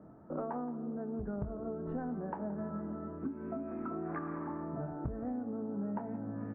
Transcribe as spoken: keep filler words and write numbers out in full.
없는 거잖아. 너 때문에